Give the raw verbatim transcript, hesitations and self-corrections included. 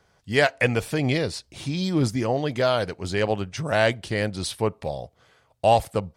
Yeah, and the thing is, he was the only guy that was able to drag Kansas football off the